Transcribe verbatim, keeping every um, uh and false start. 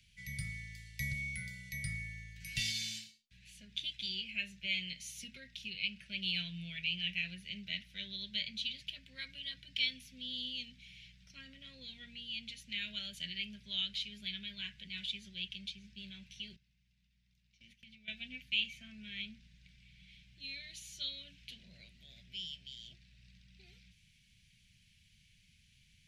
So Kiki has been super cute and clingy all morning. Like, I was in bed for a little bit and she just kept rubbing up against me and climbing all over me. And just now, while I was editing the vlog, she was laying on my lap, but now she's awake and she's being all cute. She just keeps rubbing her face on mine. You're so adorable, baby.